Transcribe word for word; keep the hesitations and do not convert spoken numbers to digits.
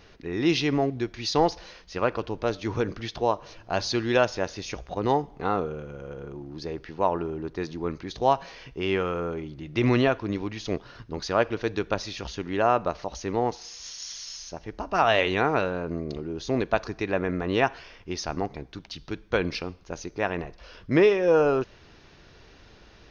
léger manque de puissance. C'est vrai, quand on passe du OnePlus trois à celui-là, c'est assez surprenant, hein, euh, vous avez pu voir le, le test du OnePlus trois, et euh, il est démoniaque au niveau du son. Donc c'est vrai que le fait de passer sur celui-là, bah forcément ça fait pas pareil, hein. euh, le son n'est pas traité de la même manière, et ça manque un tout petit peu de punch, hein. Ça c'est clair et net. Mais euh,